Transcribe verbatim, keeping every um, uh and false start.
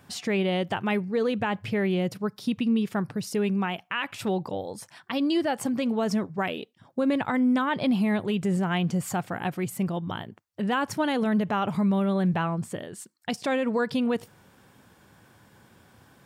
frustrated that my really bad periods were keeping me from pursuing my actual goals, I knew that something wasn't right. Women are not inherently designed to suffer every single month. That's when I learned about hormonal imbalances. I started working with